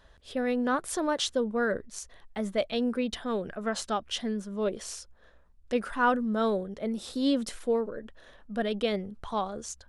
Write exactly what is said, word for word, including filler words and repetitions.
hearing not so much the words as the angry tone of Rostopchin's voice. The crowd moaned and heaved forward, but again paused.